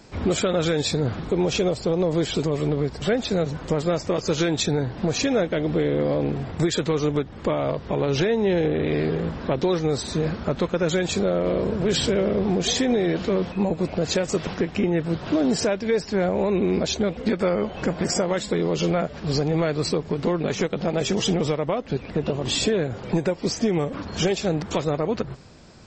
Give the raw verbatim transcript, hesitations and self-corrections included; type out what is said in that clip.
Ну что она женщина? Мужчина все равно выше должен быть. Женщина должна оставаться женщиной. Мужчина как бы он выше должен быть по положению и по должности. А то когда женщина выше мужчины, то могут начаться какие-нибудь ну, несоответствия. Он начнет где-то комплексовать, что его жена занимает высокую должность. А еще когда она еще у него зарабатывает, это вообще недопустимо. Женщина должна работать.